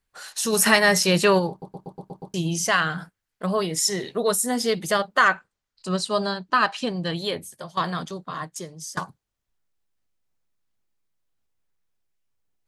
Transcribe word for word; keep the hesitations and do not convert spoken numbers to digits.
蔬菜那些就洗一下，然后也是，如果是那些比较大，怎么说呢，大片的叶子的话，那我就把它剪小。